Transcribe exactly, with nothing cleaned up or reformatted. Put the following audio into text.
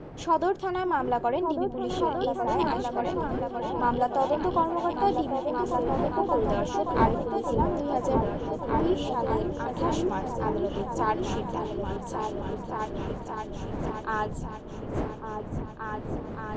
সদর থানায় মামলা করেন ডিবি পুলিশের এসআই আশরাফুল। মামলা তদন্ত কর্মকর্তা ডিবি পুলিশের উপপরিদর্শক আরিফুল ইসলাম দুই হাজার দুই সালের আঠাশ মার্চ আদালতে চার্জশিট দাখিল করেছেন। আজ আজ আজ আজ